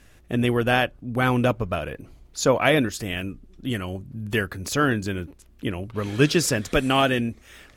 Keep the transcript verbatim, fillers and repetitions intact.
and they were that wound up about it. So I understand, you know, their concerns in a, you know, religious sense, but not in